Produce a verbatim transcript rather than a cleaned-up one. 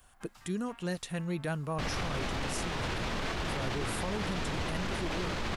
But do not let Henry Dunbar try to deceive you, for I will follow him to the end of the world,